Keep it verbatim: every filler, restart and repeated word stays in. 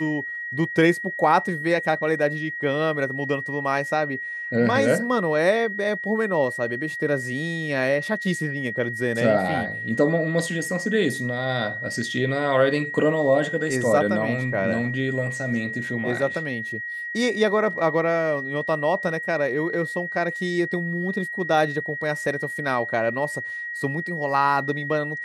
do, do três pro quatro e ver aquela qualidade de câmera, mudando tudo mais, sabe? Mas, Aham. mano, é, é pormenor, sabe? É besteirazinha, é chaticezinha, quero dizer, né? Enfim. Tá. Então, uma, uma sugestão seria isso, na, assistir na ordem cronológica da história, não, Exatamente, cara. não de lançamento e filmagem. Exatamente. E, e agora, agora, em outra nota, né, cara, eu, eu sou um cara que eu tenho muita dificuldade de acompanhar a série até o final, cara. Nossa, sou muito enrolado, me embanando